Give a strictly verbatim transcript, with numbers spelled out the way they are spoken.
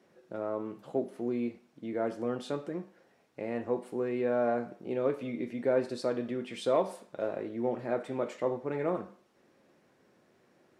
Um, hopefully you guys learned something, and hopefully uh, you know, if you if you guys decide to do it yourself, uh, you won't have too much trouble putting it on.